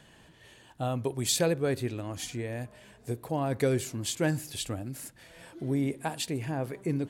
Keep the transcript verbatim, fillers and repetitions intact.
Um, but we celebrated last year. The choir goes from strength to strength. We actually have in the